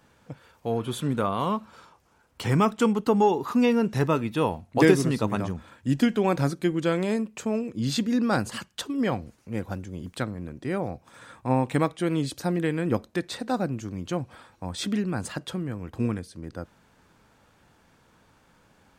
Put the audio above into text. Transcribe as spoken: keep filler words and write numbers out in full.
어, 좋습니다. 개막전부터 뭐 흥행은 대박이죠. 어땠습니까, 네, 관중? 이틀 동안 다섯 개 구장엔 총 이십일만 사천 명의 관중이 입장했는데요. 어, 개막전 이십삼 일에는 역대 최다 관중이죠. 어, 십일만 사천 명을 동원했습니다.